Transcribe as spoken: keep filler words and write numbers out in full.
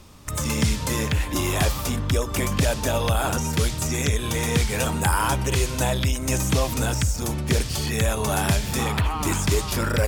Я офигел, когда дала свой телеграм. На адреналине, словно суперчеловек. Без вечера